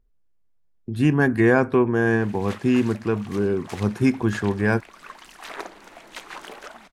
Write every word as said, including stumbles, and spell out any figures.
जी मैं गया तो मैं बहुत ही मतलब अ, बहुत ही खुश हो गया।